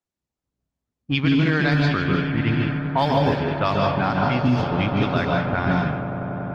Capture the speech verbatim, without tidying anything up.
Even if you're an expert at reading, all of it is often not feasible due to lack of time.